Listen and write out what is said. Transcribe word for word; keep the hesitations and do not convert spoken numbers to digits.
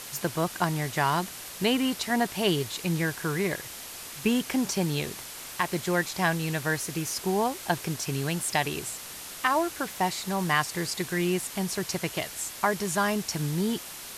Is the book on your job? Maybe turn a page in your career. Be continued at the Georgetown University School of Continuing Studies. Our professional master's degrees and certificates are designed to meet,